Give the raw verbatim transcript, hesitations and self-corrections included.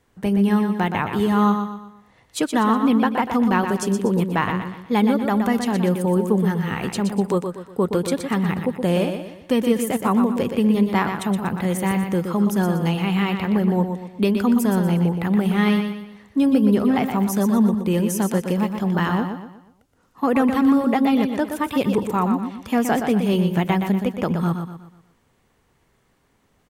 Beng Nhông và đảo Io. Trước đó, miền Bắc đã thông báo với chính phủ Nhật Bản là nước đóng vai trò điều phối vùng hàng hải trong khu vực của Tổ chức Hàng hải Quốc tế về việc sẽ phóng một vệ tinh nhân tạo trong khoảng thời gian từ không giờ ngày hai mươi hai tháng mười một đến không giờ ngày một tháng mười hai. Nhưng Bình Nhưỡng lại phóng sớm hơn một tiếng so với kế hoạch thông báo. Hội đồng tham mưu đã ngay lập tức phát hiện vụ phóng, theo dõi tình hình và đang phân tích tổng hợp.